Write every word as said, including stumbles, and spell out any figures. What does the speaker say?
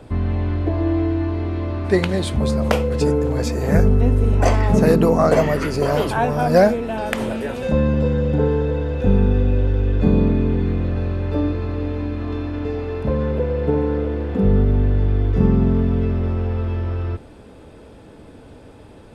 Ting ni semua selamat makcik. Terima kasih ya. Saya doakan makcik sihat semua ya.